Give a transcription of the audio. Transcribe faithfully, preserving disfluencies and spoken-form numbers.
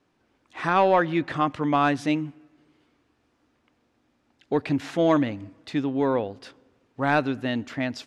How are you compromising or conforming to the world rather than transforming?